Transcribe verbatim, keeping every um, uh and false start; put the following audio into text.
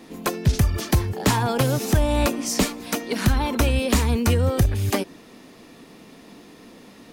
Out of place, you hide behind your